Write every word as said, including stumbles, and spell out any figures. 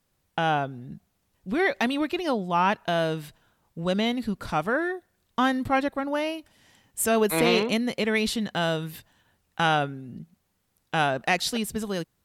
um, we're, I mean, we're getting a lot of women who cover on Project Runway. So I would say mm-hmm. in the iteration of, um, uh, actually specifically like